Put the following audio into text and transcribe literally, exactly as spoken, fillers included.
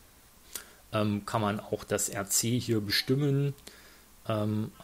ähm, kann man auch das R C hier bestimmen. Ähm,